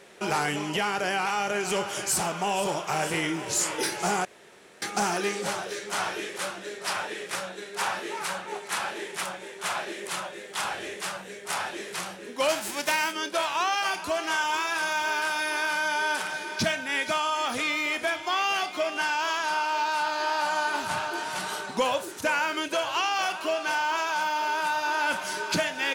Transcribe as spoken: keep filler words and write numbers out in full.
Lagnare arzo samo alis ali گفتم دعا کنم که نگاهی به ما کنم گفتم دعا کنم که